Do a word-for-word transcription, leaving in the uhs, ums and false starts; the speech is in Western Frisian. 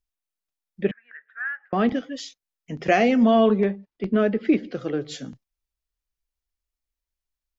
Der wiene twa tweintigers en trije manlju dy't nei de fyftige lutsen.